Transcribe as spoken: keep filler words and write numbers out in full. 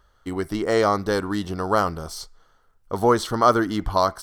with the Aeon Dead region around us. A voice from other epochs